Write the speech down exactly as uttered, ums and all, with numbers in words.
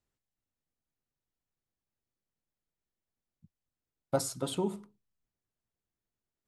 بس بشوف